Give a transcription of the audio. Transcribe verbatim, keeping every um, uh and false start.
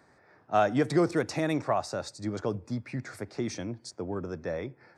Uh, you have to go through a tanning process to do what's called deputrification. It's the word of the day.